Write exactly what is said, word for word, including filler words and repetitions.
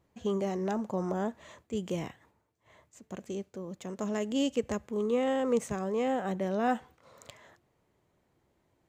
hingga enam koma tiga. Seperti itu. Contoh lagi kita punya misalnya adalah